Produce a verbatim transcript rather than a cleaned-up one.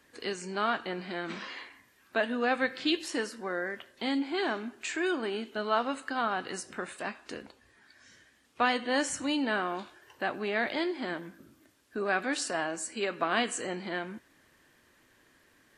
is not in him. But whoever keeps his word, in him truly the love of God is perfected. By this we know that we are in him. Whoever says he abides in him